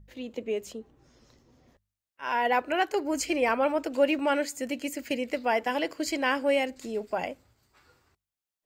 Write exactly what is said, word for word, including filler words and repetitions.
ফ্রিতে পেয়েছি। আর আপনারা তো বুঝেনি, আমার মতো গরিব মানুষ যদি কিছু ফ্রিতে পায় তাহলে খুশি না হয়ে আর কি উপায়।